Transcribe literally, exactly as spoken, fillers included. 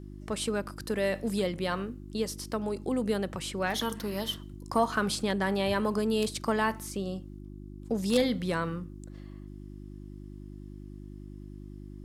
Posiłek, który uwielbiam. Jest to mój ulubiony posiłek. Żartujesz? Kocham śniadania, ja mogę nie jeść kolacji. Uwielbiam.